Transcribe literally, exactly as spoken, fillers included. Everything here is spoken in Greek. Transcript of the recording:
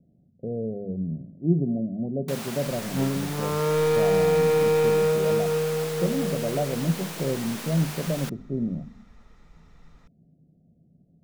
Ε, ήδη μου, μου λέτε αρκετά πράγματα. Αλλά θέλω να καταλάβω μέσα στο Ελληνικό Ανοιχτό Πανεπιστήμιο